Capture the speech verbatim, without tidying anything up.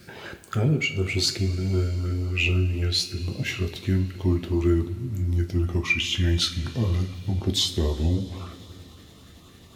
Ale przede wszystkim, że jest tym ośrodkiem kultury nie tylko chrześcijańskiej, ale tą podstawą